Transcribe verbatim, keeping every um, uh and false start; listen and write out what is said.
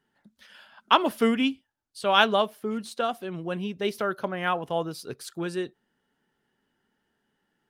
I'm a foodie, so I love food stuff. And when he they started coming out with all this exquisite